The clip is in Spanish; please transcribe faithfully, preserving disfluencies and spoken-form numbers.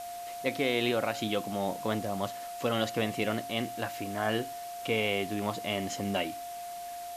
ya que Lio Rush y yo, como comentábamos, fueron los que vencieron en la final que tuvimos en Sendai.